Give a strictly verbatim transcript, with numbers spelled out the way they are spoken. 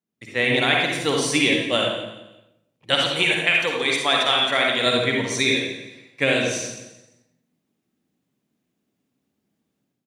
thing, and I can still see it, but doesn't mean I have to waste my time trying to get other people to see it. Because